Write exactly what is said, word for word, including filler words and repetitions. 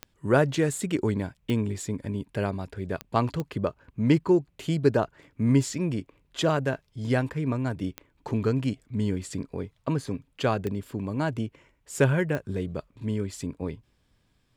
ꯔꯥꯖ꯭ꯌ ꯑꯁꯤꯒꯤ ꯑꯣꯏꯅ ꯏꯪ ꯂꯤꯁꯤꯡ ꯑꯅꯤ ꯇꯔꯥꯃꯥꯊꯣꯏꯗ ꯄꯥꯡꯊꯣꯛꯈꯤꯕ ꯃꯤꯀꯣꯛ ꯊꯤꯕꯗ ꯃꯤꯁꯤꯡꯒꯤ ꯆꯥꯗ ꯌꯥꯡꯈꯩ ꯃꯉꯥꯗꯤ ꯈꯨꯡꯒꯪꯒꯤ ꯃꯤꯑꯣꯏꯁꯤꯡ ꯑꯣꯏ ꯑꯃꯁꯨꯡ ꯆꯥꯗ ꯅꯤꯐꯨ ꯃꯉꯥꯗꯤ ꯁꯍꯔꯗ ꯂꯩꯕ ꯃꯤꯑꯣꯏꯁꯤꯡ ꯑꯣꯏ꯫